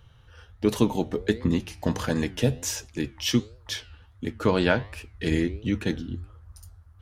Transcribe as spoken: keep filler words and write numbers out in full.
D'autres groupes ethniques comprennent les Kets, les Tchouktches, les Koryaks et les Yukaghirs.